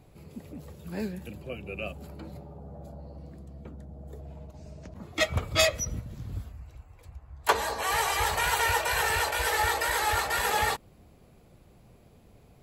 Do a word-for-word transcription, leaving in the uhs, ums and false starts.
Maybe. And plugged it up.